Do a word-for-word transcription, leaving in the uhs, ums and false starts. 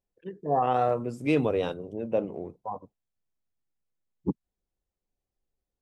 آه، بس جيمر يعني نقدر نقول.